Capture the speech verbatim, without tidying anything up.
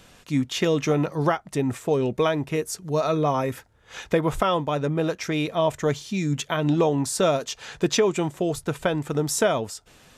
Few children wrapped in foil blankets were alive. They were found by the military after a huge and long search, the children forced to fend for themselves.